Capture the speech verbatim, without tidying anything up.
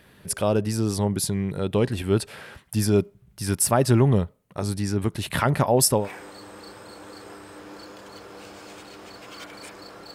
jetzt gerade diese Saison ein bisschen äh, deutlich wird, diese, diese zweite Lunge, also diese wirklich kranke Ausdauer.